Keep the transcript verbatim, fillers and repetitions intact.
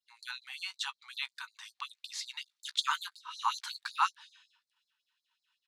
जंगल में जब मेरे कंधे पर किसी ने अचानक हाथ रखा